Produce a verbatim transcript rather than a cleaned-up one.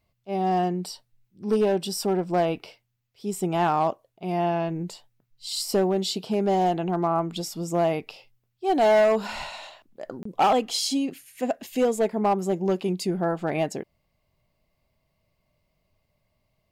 and Leo just sort of like piecing out. And so when she came in and her mom just was like, you know, like she f- feels like her mom is like looking to her for answers.